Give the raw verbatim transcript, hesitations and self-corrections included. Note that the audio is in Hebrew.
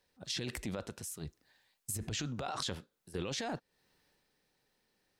של כתיבת התסריט. זה פשוט בא, עכשיו, זה לא שאת